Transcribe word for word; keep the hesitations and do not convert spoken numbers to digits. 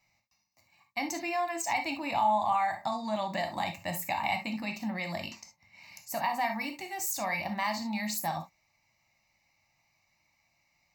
And to be honest, I think we all are a little bit like this guy. I think we can relate. So as I read through this story, imagine yourself